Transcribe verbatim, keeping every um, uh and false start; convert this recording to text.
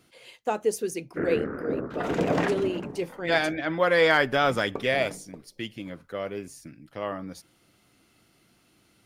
thought this was a great, great book. A really different. Yeah, and, and what A I does, I guess, and speaking of goddess and Clara on the